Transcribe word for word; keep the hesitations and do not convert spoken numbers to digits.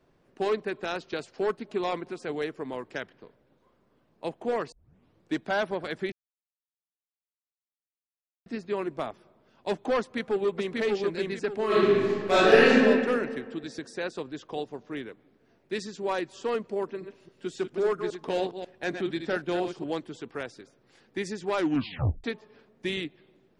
point at us just forty kilometers away from our capital. Of course, the path of efficiency is the only path. Of course, people will be impatient and disappointed, but there is an alternative to the success of this call for freedom. This is why it's so important to support this call and to deter those who want to suppress it. This is why we shouted the